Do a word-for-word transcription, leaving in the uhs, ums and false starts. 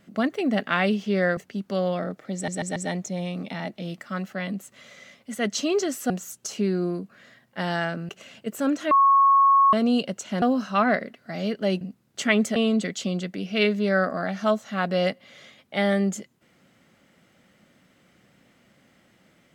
One thing that I hear people are presenting at a conference is that change is to, um, it's sometimes many attempts so hard, right? Like trying to change or change a behavior or a health habit. And